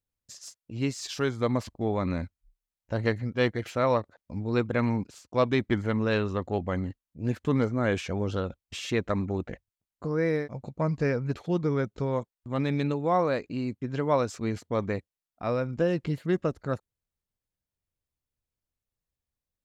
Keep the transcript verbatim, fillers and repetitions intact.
є щось замасковане. Так як в деяких селах були прям склади під землею закопані. Ніхто не знає, що може ще там бути. Коли окупанти відходили, то вони мінували і підривали свої склади. Але в деяких випадках